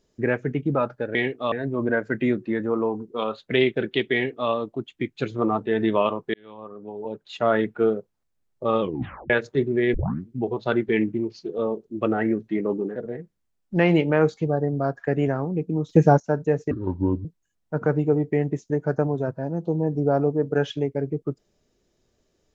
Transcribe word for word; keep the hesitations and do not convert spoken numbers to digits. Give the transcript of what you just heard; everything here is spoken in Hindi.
ग्रेफिटी की बात कर रहे हैं, जो ग्रेफिटी होती है, जो लोग स्प्रे करके पेंट कुछ पिक्चर्स बनाते हैं दीवारों पे, और वो अच्छा एक आर्टिस्टिक वे, बहुत सारी पेंटिंग्स बनाई होती है लोगों ने, कर रहे हैं। नहीं नहीं, मैं उसके बारे में बात कर ही रहा हूँ, लेकिन उसके साथ साथ जैसे कभी कभी पेंट स्प्रे खत्म हो जाता है ना, तो मैं दीवारों पे ब्रश लेकर के खुद